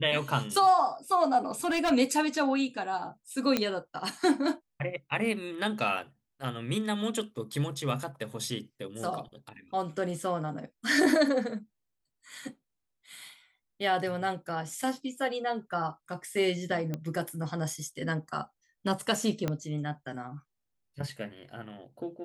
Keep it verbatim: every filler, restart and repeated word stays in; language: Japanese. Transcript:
だよ感。そう、そうなの。それがめちゃめちゃ多いから、すごい嫌だった。あれ、あれ、なんか、あの、みんなもうちょっと気持ち分かってほしいって思うかも。あれは本当にそうなのよ。いや、でもなんか、久々になんか、学生時代の部活の話して、なんか、懐かしい気持ちになったな。確かに、あの、高校